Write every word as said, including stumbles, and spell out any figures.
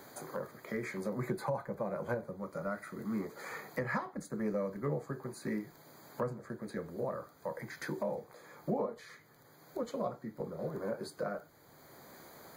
ramifications, and we could talk about at length on what that actually means. It happens to be, though, the good old frequency, resonant frequency of water, or H two O, which, which a lot of people know, is that